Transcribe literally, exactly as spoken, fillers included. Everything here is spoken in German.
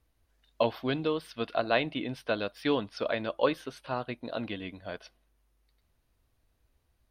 Auf Windows wird allein die Installation zu einer äußerst haarigen Angelegenheit.